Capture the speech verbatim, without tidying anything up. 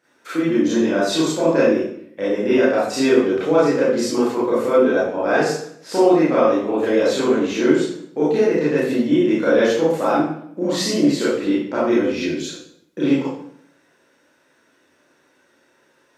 Fruit d'une génération spontanée, elle est née à partir de trois établissements francophones de la province, fondés par des congrégations religieuses, auxquelles étaient affiliés des collèges pour femmes, aussi mis sur pied par des religieuses. Les